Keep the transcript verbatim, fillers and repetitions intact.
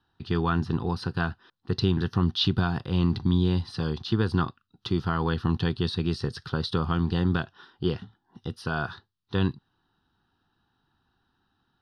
Tokyo ones in Osaka. The teams are from Chiba and Mie, so Chiba's not too far away from Tokyo, so I guess that's close to a home game. But yeah, it's uh don't